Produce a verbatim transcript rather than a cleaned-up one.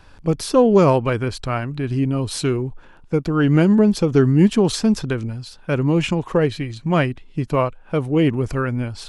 But so well by this time did he know Sue that the remembrance of their mutual sensitiveness at emotional crises might, he thought, have weighed with her in this.